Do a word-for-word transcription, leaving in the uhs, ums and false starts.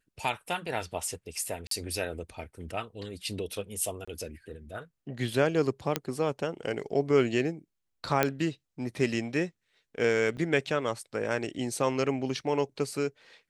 Parktan biraz bahsetmek ister misin? Güzelada Parkı'ndan, onun içinde oturan insanların özelliklerinden. Güzelyalı Parkı zaten hani o bölgenin kalbi niteliğinde e, bir mekan aslında. Yani insanların buluşma noktası,